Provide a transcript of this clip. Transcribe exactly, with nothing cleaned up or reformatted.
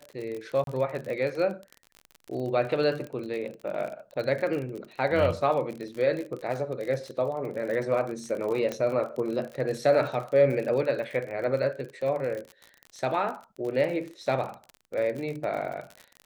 شهر واحد اجازه، وبعد كده بدات الكليه ف... فده كان حاجه مم. صعبه بالنسبه لي. كنت عايز اخد اجازتي طبعا، يعني اجازه بعد الثانويه سنه كلها، كان السنه حرفيا من اولها لاخرها. يعني انا بدات في شهر سبعة وناهي في سبعة، فاهمني؟ ف